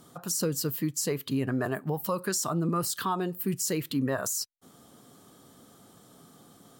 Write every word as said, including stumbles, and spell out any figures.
episodes of food safety in a minute. We'll focus on the most common food safety myths.